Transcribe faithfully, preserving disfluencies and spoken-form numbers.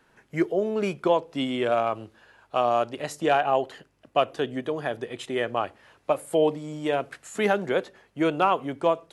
You only got the, um, uh, the S D I out, but uh, you don't have the H D M I. But for the uh, three hundred, you're now you got